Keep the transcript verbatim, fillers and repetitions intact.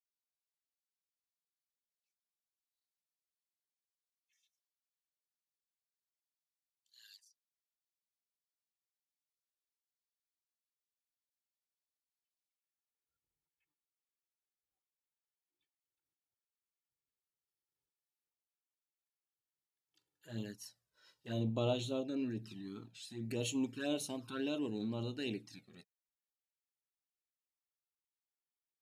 Evet. Evet. Yani barajlardan üretiliyor. İşte gerçi nükleer santraller var. Onlarda da elektrik üretiyor.